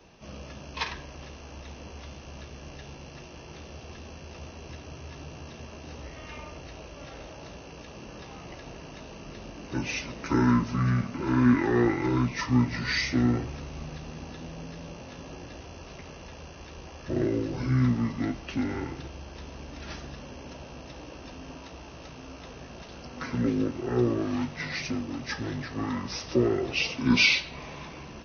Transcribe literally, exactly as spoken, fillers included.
That's the K V A R H register. Oh, here we got the kilowatt hour register, which one's very fast. It's